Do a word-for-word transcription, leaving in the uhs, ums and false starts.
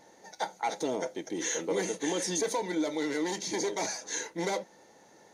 Attends, Pépé, c'est formule là, moi, oui, c'est pas.